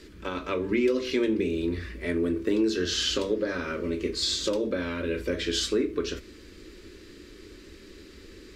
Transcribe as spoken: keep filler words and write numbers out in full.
uh, a real human being, and when things are so bad, when it gets so bad, it affects your sleep, which